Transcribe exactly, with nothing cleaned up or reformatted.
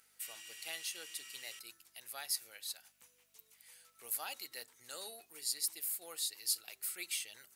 from potential to kinetic and vice versa. Provided that no resistive forces like friction